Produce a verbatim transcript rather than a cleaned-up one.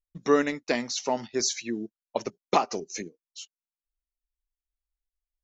burning tanks from his view of the battlefield.